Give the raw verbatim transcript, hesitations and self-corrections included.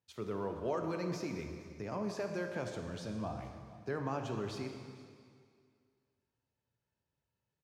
For their award-winning seating, they always have their customers in mind. Their modular seat...